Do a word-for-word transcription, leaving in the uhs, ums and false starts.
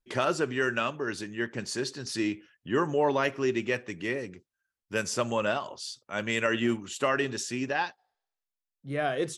because of your numbers and your consistency, you're more likely to get the gig than someone else. I mean, are you starting to see that? Yeah, it's